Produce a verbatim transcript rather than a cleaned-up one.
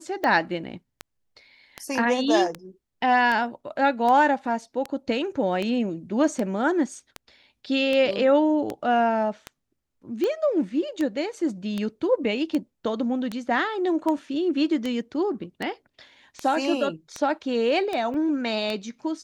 ansiedade, né? Sim, Aí, verdade. ah, agora faz pouco tempo, aí duas semanas, que Hum, eu ah, vendo um vídeo desses de YouTube aí que todo mundo diz, ai, não confia em vídeo do YouTube, né? Só que, o dout- Sim, só que ele é um médico